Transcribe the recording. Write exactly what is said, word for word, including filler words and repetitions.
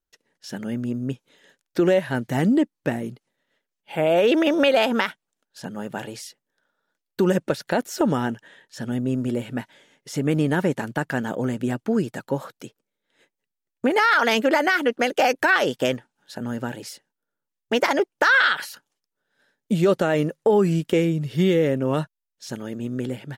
sanoi Mimmi. Tulehan tänne päin. Hei, Mimmilehmä, sanoi varis. Tulepas katsomaan, sanoi Mimmilehmä. Se meni navetan takana olevia puita kohti. Minä olen kyllä nähnyt melkein kaiken, sanoi varis. Mitä nyt taas? Jotain oikein hienoa, sanoi Mimmilehmä.